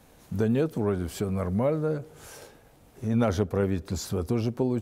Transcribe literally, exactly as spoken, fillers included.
Да нет, вроде все нормально. И наше правительство тоже получило.